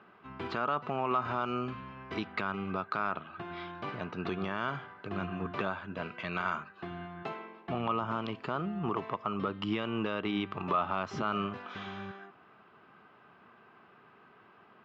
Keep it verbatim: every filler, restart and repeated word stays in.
Cara pengolahan ikan bakar yang tentunya dengan mudah dan enak. Pengolahan ikan merupakan bagian dari pembahasan